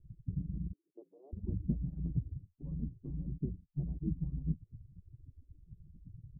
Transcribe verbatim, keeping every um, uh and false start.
The man with the hammer was promoted penalty corner.